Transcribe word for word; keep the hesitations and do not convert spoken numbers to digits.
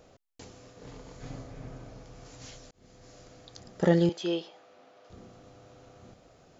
про людей